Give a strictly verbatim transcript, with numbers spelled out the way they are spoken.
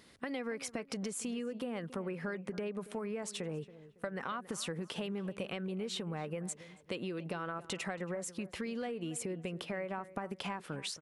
I never expected to see you again, for we heard the day before yesterday from the officer who came in with the ammunition wagons that you had gone off to try to rescue three ladies who had been carried off by the Kaffirs.